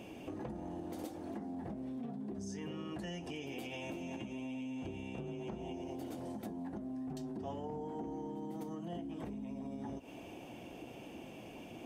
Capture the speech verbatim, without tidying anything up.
जिंदगी तो नहीं।